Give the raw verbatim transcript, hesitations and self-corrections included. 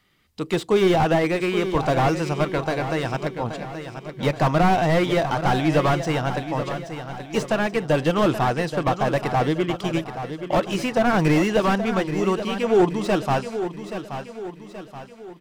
تو کس کو یہ یاد آئے گا کہ یہ پرتگال سے سفر کرتا کرتا یہاں تک پہنچا، یا کمرہ ہے یہ اطالوی زبان سے یہاں تک پہنچا؟ اس طرح کے درجنوں الفاظ ہیں، اس پہ باقاعدہ کتابیں بھی لکھی گئی، اور اسی طرح انگریزی زبان بھی مجبور ہوتی ہے کہ وہ اردو سے الفاظ